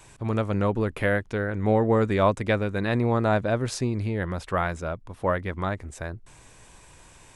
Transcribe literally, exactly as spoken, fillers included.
Someone of a nobler character and more worthy altogether than anyone I've ever seen here must rise up before I give my consent.